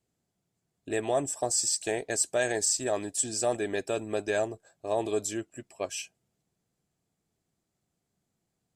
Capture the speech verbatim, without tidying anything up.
Les moines franciscains espèrent ainsi en utilisant des méthodes modernes rendre Dieu plus proche.